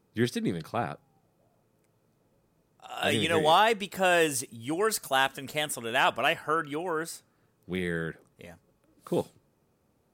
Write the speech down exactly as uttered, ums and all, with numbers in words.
Yours didn't even clap. Uh, you know why? You. Because yours clapped and canceled it out, but I heard yours. Weird. Yeah. Cool.